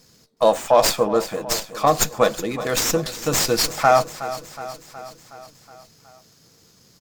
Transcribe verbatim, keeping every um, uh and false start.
of phospholipids. Consequently, their synthesis path